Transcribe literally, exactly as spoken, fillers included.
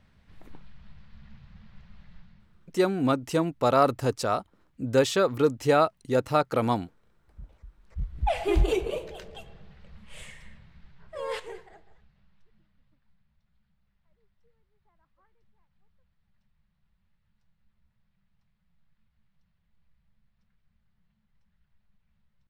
ತ್ಯಂ ಮಧ್ಯಂ ಪರಾರ್ಧ ಚ ದಶ ವೃದ್ಧ್ಯಾ ಯಥಾಕ್ರಮಂ.